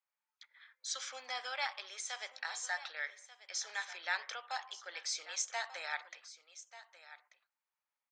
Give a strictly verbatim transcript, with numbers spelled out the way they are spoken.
Su fundadora Elizabeth A. Sackler es una filántropa y coleccionista de arte.